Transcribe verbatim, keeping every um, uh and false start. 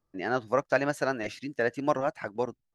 يعني انا اتفرجت عليه مثلا عشرين تلاتين مره هضحك برضه.